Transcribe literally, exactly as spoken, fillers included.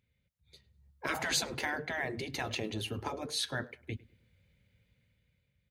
After some character and detail changes, Republic's script became